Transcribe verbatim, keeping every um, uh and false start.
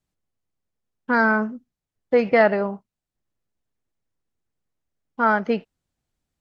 हाँ, सही कह रहे हो। हाँ ठीक।